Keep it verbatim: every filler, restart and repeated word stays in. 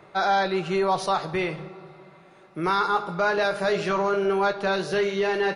آله وصحبه ما أقبل فجر وتزينت